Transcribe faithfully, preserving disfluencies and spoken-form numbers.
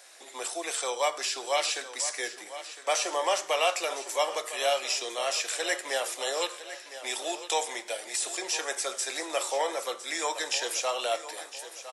נתמכו לכאורה בשורה של פסקי דין. מה שממש בלט לנו כבר בקריאה הראשונה, שחלק מההפניות נראו טוב מדי, ניסוחים שמצלצלים נכון אבל בלי עוגן שאפשר לאתר.